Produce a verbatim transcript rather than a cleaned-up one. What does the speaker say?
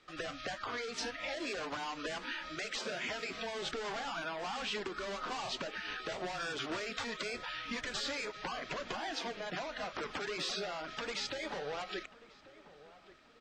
them. That creates an eddy around them, makes the heavy flows go around, and allows you to go across. But that water is way too deep. You can see Brian's holding that helicopter pretty, uh, pretty stable. We'll have to